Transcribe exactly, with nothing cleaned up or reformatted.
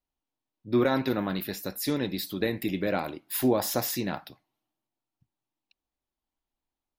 Durante una manifestazione di studenti liberali fu assassinato.